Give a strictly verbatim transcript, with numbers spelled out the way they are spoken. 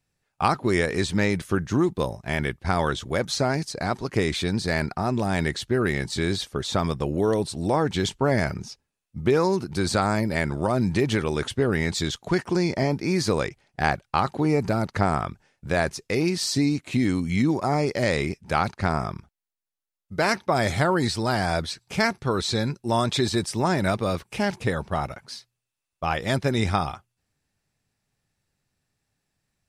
Acquia is made for Drupal, and it powers websites, applications, and online experiences for some of the world's largest brands. Build, design, and run digital experiences quickly and easily at acquia dot com. That's A C Q U I A dot com. Backed by Harry's Labs, Cat Person launches its lineup of cat care products. By Anthony Ha.